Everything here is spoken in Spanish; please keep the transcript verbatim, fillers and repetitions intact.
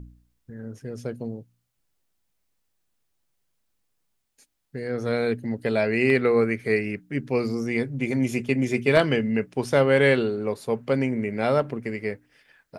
Eh, Sí, o sea, como, sí, o sea, como que la vi, y luego dije, y, y pues dije, dije, ni siquiera, ni siquiera me, me puse a ver el, los openings ni nada, porque dije,